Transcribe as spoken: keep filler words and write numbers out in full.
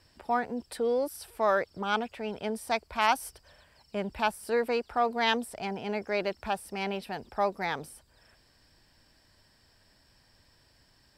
important tools for monitoring insect pests in pest survey programs and integrated pest management programs.